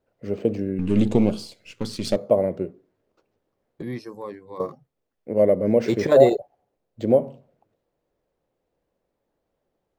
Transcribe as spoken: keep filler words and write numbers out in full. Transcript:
Je fais du, de l'e-commerce. Je sais pas si ça te parle un peu. Oui, je vois, je vois. Voilà, ben moi je Et fais tu ça. as des, Dis-moi.